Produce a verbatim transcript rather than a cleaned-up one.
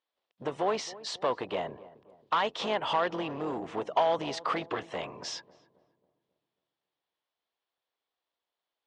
The voice spoke again. "I can't hardly move with all these creeper things."